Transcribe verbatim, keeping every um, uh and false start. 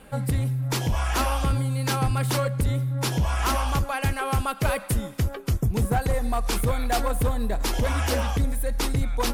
Awa mamini na wa mashoti, awa mapala na wa makati. Muzalema kuzonda bozonda, twenty twenty seti lipo